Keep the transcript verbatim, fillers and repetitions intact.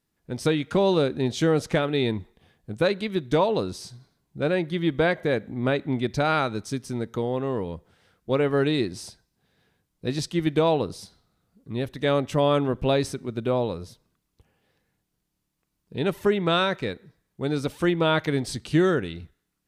And so you call the insurance company, and if they give you dollars, they don't give you back that mating guitar that sits in the corner or whatever it is. They just give you dollars, and you have to go and try and replace it with the dollars. In a free market, when there's a free market in security,